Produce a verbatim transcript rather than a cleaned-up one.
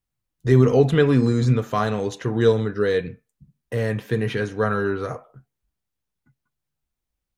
They would ultimately lose in the finals to Real Madrid and finish as runners-up.